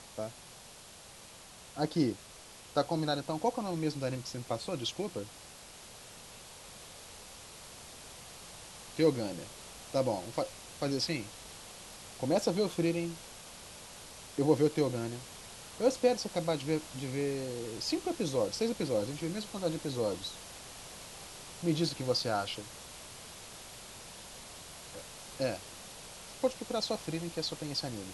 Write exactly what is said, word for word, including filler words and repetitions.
Tá? Aqui. Tá combinado então? Qual que é o nome mesmo do anime que você me passou? Desculpa. Ryogami. Tá bom. Vamos fa fazer assim. Começa a ver o Frieren. Eu vou ver o Ryogami. Eu espero você acabar de ver, de ver cinco episódios, seis episódios. A gente vê a mesma quantidade de episódios. Me diz o que você acha. É. Pode procurar só Frieren, que é só tem esse anime.